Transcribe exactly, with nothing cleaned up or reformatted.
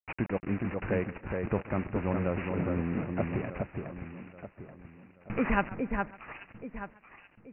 trägt, trägt doch ganz besonders ähm, erfährt. Ich hab, ich hab, ich hab